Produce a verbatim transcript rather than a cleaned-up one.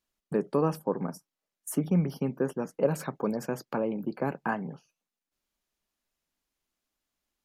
De todas formas, siguen vigentes las eras japonesas para indicar años.